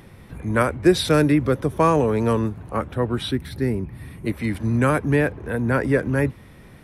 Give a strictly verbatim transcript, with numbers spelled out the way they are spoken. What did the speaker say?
Not this Sunday, but the following on October sixteenth. If you've not met, uh, not yet made